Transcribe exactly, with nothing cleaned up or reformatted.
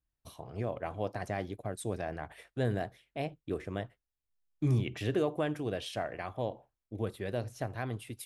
朋友，然后大家一块儿坐在那儿，问问，哎，有什么你值得关注的事儿？然后我觉得向他们去